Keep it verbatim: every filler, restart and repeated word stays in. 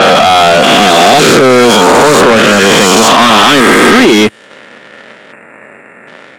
uh, coursework and everything. I agree.